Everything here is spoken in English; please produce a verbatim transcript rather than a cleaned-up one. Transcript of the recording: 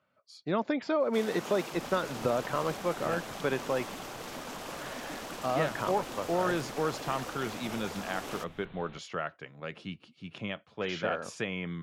You don't think so? I mean, it's like it's not the comic book arc, but it's like uh, yeah. Or, or is or is Tom Cruise even as an actor a bit more distracting? Like he he can't play sure. that same